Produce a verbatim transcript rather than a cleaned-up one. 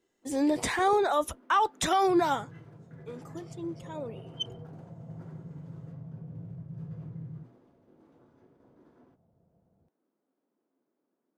It is in the town of Altona in Clinton County.